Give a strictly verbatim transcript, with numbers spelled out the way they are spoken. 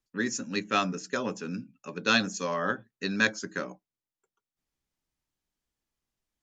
recently found the skeleton of a dinosaur in Mexico.